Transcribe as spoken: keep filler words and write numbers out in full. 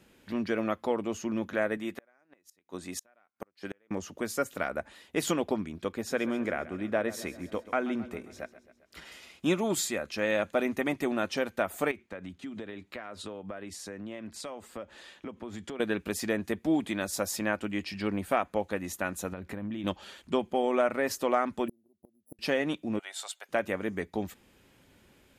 giungere a un accordo sul nucleare di Teheran, e se così sarà procederemo su questa strada e sono convinto che saremo in grado di dare seguito all'intesa. In Russia c'è apparentemente una certa fretta di chiudere il caso Boris Nemtsov, l'oppositore del presidente Putin, assassinato dieci giorni fa a poca distanza dal Cremlino. Dopo l'arresto lampo di un gruppo di ceceni, uno dei sospettati avrebbe confermato